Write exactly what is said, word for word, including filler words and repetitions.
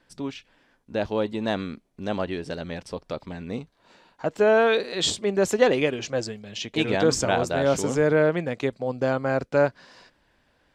de hogy nem, nem a győzelemért szoktak menni. Hát, és mindezt egy elég erős mezőnyben sikerült igen, összehozni, ráadásul. Azt azért mindenképp mondd el, mert